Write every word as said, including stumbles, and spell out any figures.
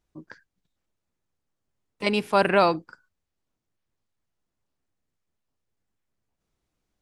تاني فراج.